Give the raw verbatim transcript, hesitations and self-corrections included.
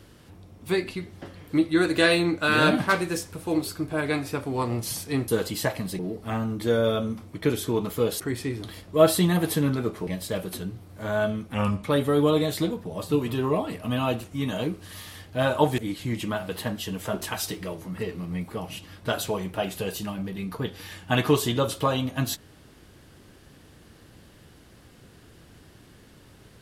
Vic, you, you're at the game. Uh, yeah. How did this performance compare against the other ones in thirty seconds ago? And um, we could have scored in the first pre-season. Well, I've seen Everton and Liverpool against Everton um, and played very well against Liverpool. I thought we did all right. I mean, I, you know, uh, obviously a huge amount of attention, a fantastic goal from him. I mean, gosh, that's why he pays thirty-nine million quid. And of course, he loves playing and.